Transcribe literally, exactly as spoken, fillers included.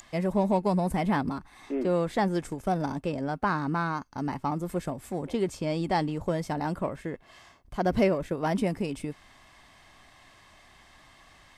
也是婚后共同财产嘛，就擅自处分了，给了爸妈啊买房子付首付。这个钱一旦离婚，小两口是他的配偶是完全可以去。